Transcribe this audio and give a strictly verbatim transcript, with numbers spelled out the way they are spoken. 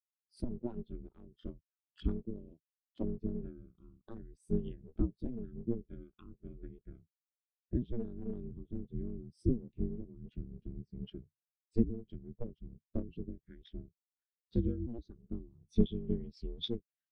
送冠军的澳洲，超过中间的呃阿尔斯延到最南部的阿德雷德。但是呢，他们好像只用了四五天就完成了整个行程，几乎整个过程都是在开车。这就让我想到啊，其实旅行是